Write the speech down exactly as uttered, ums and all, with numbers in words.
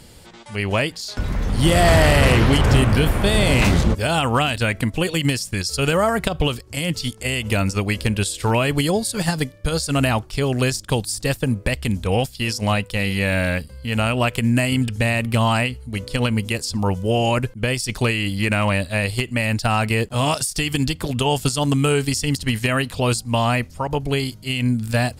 We wait. Yay! We did the thing! Ah, right, I completely missed this. So there are a couple of anti-air guns that we can destroy. We also have a person on our kill list called Stefan Beckendorf. He's like a, uh, you know, like a named bad guy. We kill him, we get some reward. Basically, you know, a, a hitman target. Oh, Steven Dickeldorf is on the move. He seems to be very close by, probably in that